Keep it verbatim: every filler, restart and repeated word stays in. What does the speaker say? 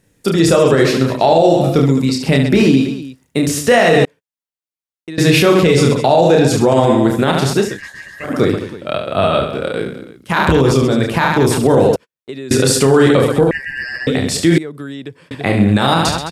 to be a celebration of all that the movies can be. Instead, it is a showcase of all that is wrong with not just this, frankly, uh, uh, capitalism and the capitalist world. It is a story of corporate and studio greed and not